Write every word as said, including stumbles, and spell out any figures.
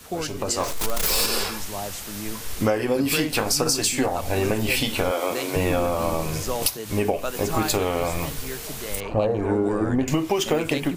Je pas ça. Mais elle est magnifique, hein, ça c'est sûr. Elle est magnifique, euh, mais euh, mais bon, écoute, euh, ouais, euh, mais je me pose quand même quelques